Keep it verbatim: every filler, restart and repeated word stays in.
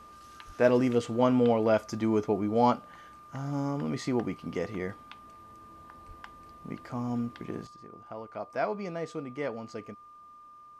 That'll leave us one more left to do with what we want. Um, let me see what we can get here. We come, disable helicopter. That would be a nice one to get once I can.